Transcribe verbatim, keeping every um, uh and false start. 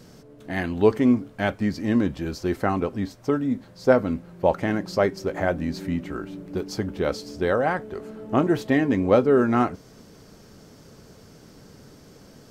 And looking at these images, they found at least thirty-seven volcanic sites that had these features that suggests they are active. Understanding whether or not